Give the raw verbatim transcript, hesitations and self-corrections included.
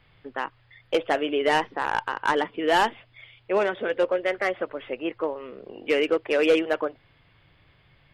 da estabilidad a, a, a la ciudad. Y bueno, sobre todo contenta de eso, por seguir con, yo digo que hoy hay una